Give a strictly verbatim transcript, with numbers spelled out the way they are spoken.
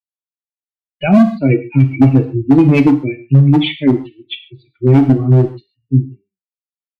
Downside Happy has been designated by English Heritage as a Grade one listed building.